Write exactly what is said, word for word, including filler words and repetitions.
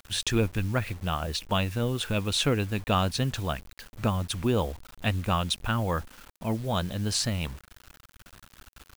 to have been recognized by those who have asserted that God's intellect, God's will, and God's power are one and the same.